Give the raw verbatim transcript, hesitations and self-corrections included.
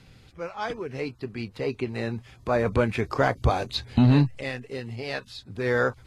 But I would hate to be taken in by a bunch of crackpots mm-hmm. and, and enhance their